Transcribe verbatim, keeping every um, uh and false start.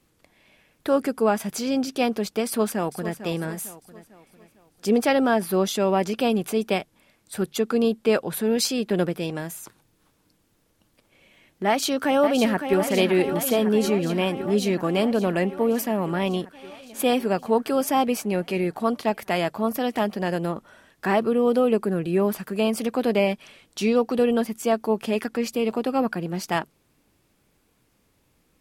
当局は殺人事件として捜査を行っています。ジム・チャルマーズ蔵相は事件について、率直に言って恐ろしいと述べています。来週火曜日に発表されるにせんにじゅうよねん、にじゅうごねんどの連邦予算を前に、政府が公共サービスにおけるコントラクターやコンサルタントなどの外部労働力の利用を削減することで、じゅうおくドルの節約を計画していることが分かりました。